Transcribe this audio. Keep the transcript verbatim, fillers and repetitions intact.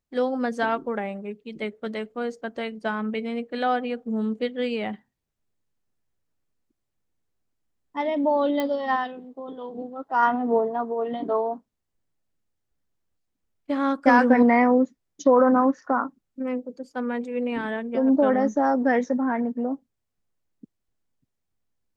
लोग मजाक उड़ाएंगे कि देखो देखो इसका तो एग्जाम भी नहीं निकला और ये घूम फिर रही है। अरे बोलने दो यार उनको, लोगों का काम है बोलना, बोलने दो। क्या क्या करूं। करना है उस, छोड़ो ना उसका। मेरे को तो समझ भी नहीं आ रहा क्या तुम थोड़ा करूं। सा घर से बाहर निकलो।